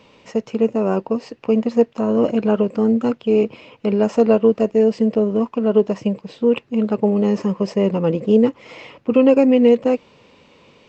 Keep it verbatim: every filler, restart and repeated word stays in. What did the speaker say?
Ese Chile Tabacos fue interceptado en la rotonda que enlaza la ruta T doscientos dos con la ruta cinco Sur en la comuna de San José de la Mariquina por una camioneta